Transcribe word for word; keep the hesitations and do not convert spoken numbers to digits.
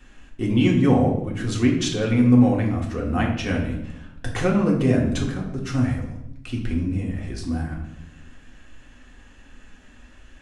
In New York, which was reached early in the morning after a night journey, the colonel again took up the trail, keeping near his man.